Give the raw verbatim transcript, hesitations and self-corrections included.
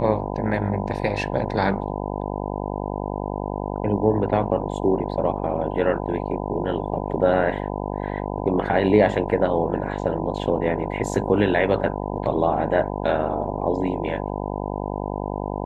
اه تمام، ما اتفقش بقى العدو. الجون بتاعه كان أسطوري بصراحة، جيرارد بيكي الجون اللي حطه ده. يمكن مخليه عشان كده هو من أحسن الماتشات، يعني تحس كل اللعيبة كانت مطلعة أداء آه، عظيم يعني.